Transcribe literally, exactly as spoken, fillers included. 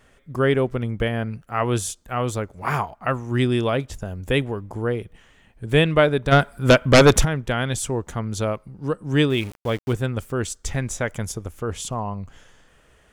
Great opening band. I was I was like, wow, I really liked them. They were great. Then by the di- the, by the time Dinosaur comes up, r- really like within the first ten seconds of the first song,